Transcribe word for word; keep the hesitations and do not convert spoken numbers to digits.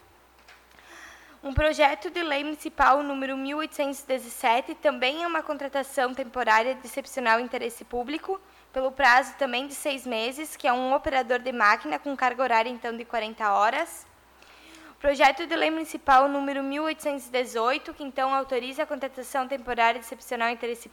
Um projeto de lei municipal número mil oitocentos e dezessete também é uma contratação temporária de excepcional interesse público, pelo prazo também de seis meses, que é um operador de máquina com carga horária, então, de quarenta horas. Projeto de lei municipal número mil oitocentos e dezoito, que, então, autoriza a contratação temporária de excepcional interesse